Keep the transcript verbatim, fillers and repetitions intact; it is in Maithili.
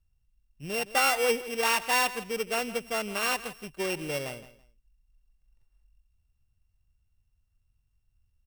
नेता ओहि इलाकाक दुर्गंध सँ नाक सिकोड़ि लेलनि।